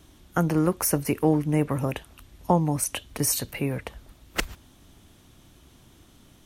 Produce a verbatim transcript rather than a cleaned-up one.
and the looks of the old neighbourhood almost disappeared.